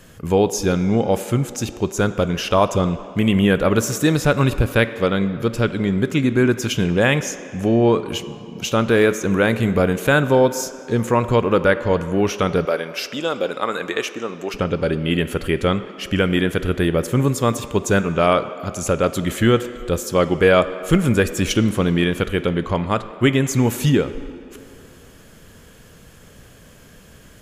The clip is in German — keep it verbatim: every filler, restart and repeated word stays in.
Votes ja nur auf fünfzig Prozent bei den Startern minimiert. Aber das System ist halt noch nicht perfekt, weil dann wird halt irgendwie ein Mittel gebildet zwischen den Ranks. Wo stand er jetzt im Ranking bei den Fanvotes im Frontcourt oder Backcourt? Wo stand er bei den Spielern, bei den anderen N B A-Spielern? Und wo stand er bei den Medienvertretern? Spieler, Medienvertreter jeweils fünfundzwanzig Prozent. Und da hat es halt dazu geführt, dass zwar Gobert fünfundsechzig Stimmen von den Medienvertretern bekommen hat, Wiggins nur vier.